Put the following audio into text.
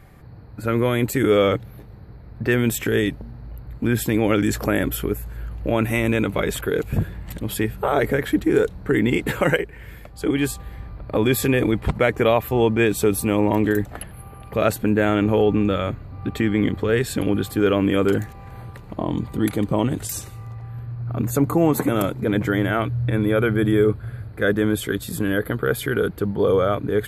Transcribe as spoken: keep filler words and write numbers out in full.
So I'm going to uh, demonstrate loosening one of these clamps with one hand and a vice grip. And we'll see if ah, I can actually do that. Pretty neat. All right. So we just uh, loosen it. We backed it off a little bit so it's no longer clasping down and holding the, the tubing in place. And we'll just do that on the other um, three components. Um, some coolant's gonna gonna drain out. In the other video, the guy demonstrates using an air compressor to, to blow out the extra